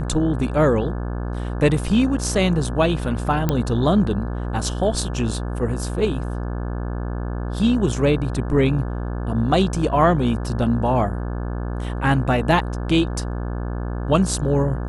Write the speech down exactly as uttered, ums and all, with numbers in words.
told the Earl that if he would send his wife and family to London as hostages for his faith, he was ready to bring a mighty army to Dunbar, and by that gate once more